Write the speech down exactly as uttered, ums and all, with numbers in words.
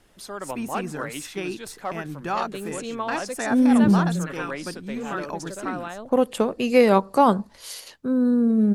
sort of a mud race. She was just covered from head to foot. I'd say I've had a lot of skate, but usually overseas. 그렇죠. 이게 약간 음,